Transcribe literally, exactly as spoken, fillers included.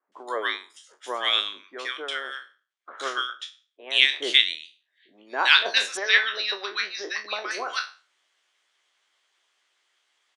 growth from Piotr, Kurt, and, and Kitty. Kitty. Not, Not necessarily, necessarily the ways that we might want. want.